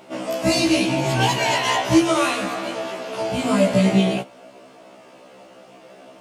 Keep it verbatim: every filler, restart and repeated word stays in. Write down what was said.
Baby,พี่หน่อยพี่หน่อย baby